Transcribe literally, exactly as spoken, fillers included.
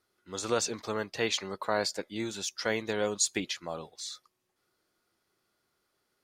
Mozilla's implementation requires that users train their own speech models.